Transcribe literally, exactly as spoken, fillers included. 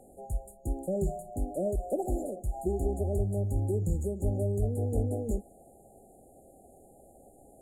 Hey, hey, come on! This is the